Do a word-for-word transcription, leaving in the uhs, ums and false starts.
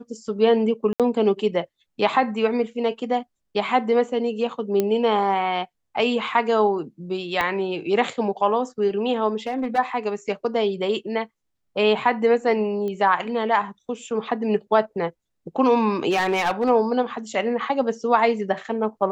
الصبيان دي كلهم كانوا كده، يا حد يعمل فينا كده، يا حد مثلا يجي ياخد مننا اي حاجه وبي يعني يرخم وخلاص ويرميها ومش هيعمل بقى حاجه بس ياخدها يضايقنا. إيه حد مثلا يزعق لنا، لا هتخشوا حد من اخواتنا يكونوا أم- يعني ابونا وامنا ما حدش قال لنا حاجه بس هو عايز يدخلنا وخلاص.